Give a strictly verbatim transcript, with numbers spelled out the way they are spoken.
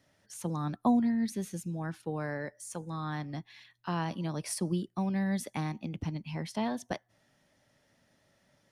salon owners. This is more for salon, uh, you know, like suite owners and independent hairstylists. But